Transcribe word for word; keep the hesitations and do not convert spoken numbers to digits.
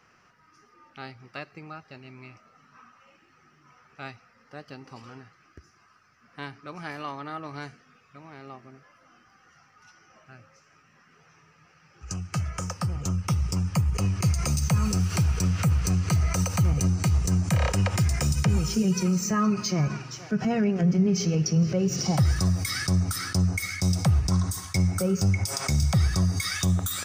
Đây, test tiếng bass cho anh em nghe. Đây, test cho anh thùng nữa nè. Ha, đúng hai lò của nó luôn ha. Đúng hai lò của nó. Đây. Initiating sound check. Preparing and initiating bass test. Bass.